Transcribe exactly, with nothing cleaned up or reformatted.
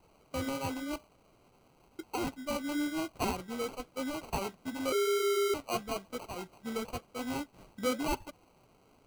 करने वाली है। पांच प्रॉब्लम है, चार भी ले सकते हैं, फाइव भी ले सकते हैं और दस से फाइव भी ले सकते हैं। जो भी आप